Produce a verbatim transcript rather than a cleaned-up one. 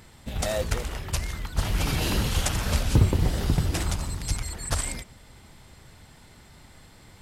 해야지.